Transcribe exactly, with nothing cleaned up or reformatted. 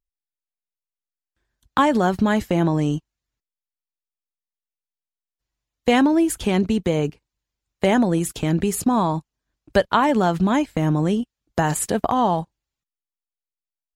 I love my family. Families can be big. Families can be small. But I love my family best of all.